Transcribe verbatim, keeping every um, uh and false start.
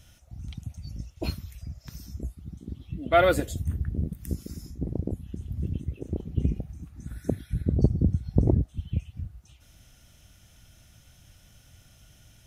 बारहवां सेट।